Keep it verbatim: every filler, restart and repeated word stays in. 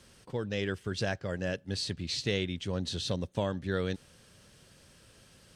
coordinator for Zach Arnett, Mississippi State. He joins us on the Farm Bureau. And